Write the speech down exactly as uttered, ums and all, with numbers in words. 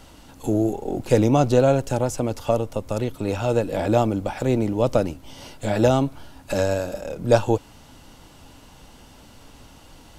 وكلمات جلالته رسمت خارطة الطريق لهذا الإعلام البحريني الوطني، إعلام له